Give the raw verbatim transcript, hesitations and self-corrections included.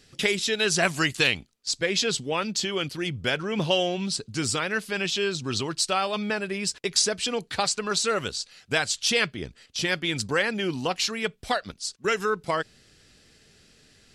Location is everything. Spacious one, two, and three bedroom homes, designer finishes, resort-style amenities, exceptional customer service. That's Champion. Champion's brand new luxury apartments. River Park.